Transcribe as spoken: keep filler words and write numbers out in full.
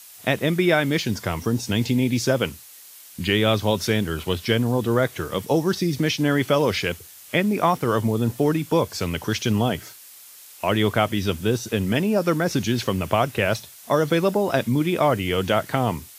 At M B I Missions Conference nineteen eighty-seven, J. Oswald Sanders was General Director of Overseas Missionary Fellowship and the author of more than forty books on the Christian life. Audio copies of this and many other messages from the podcast are available at moody audio dot com.